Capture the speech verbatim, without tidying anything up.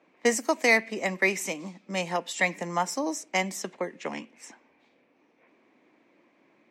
Physical therapy and bracing may help strengthen muscles and support joints.